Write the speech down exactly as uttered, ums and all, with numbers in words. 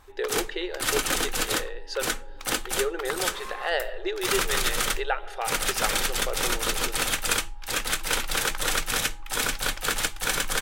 Det er okay at få lidt øh, sådan med jævne mellemrum, så der er liv i det, men øh, det er langt fra det samme som for et par måneder siden.